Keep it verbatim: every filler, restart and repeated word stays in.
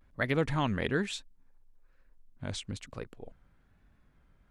"Regular town raiders?" asked Mister Claypool.